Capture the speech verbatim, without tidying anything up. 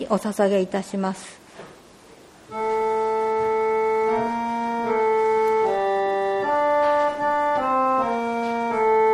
お捧げいたします。